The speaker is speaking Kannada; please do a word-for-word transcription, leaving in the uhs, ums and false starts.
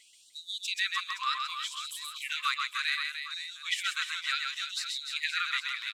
ವಿಶ್ವದಲ್ಲಿ